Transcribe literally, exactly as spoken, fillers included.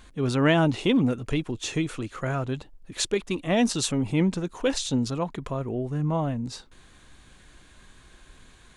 It was around him that the people chiefly crowded, expecting answers from him to the questions that occupied all their minds.